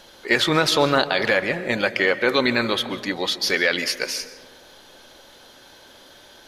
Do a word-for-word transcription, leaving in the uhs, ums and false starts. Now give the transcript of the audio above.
Es una zona agraria en la que predominan los cultivos cerealistas.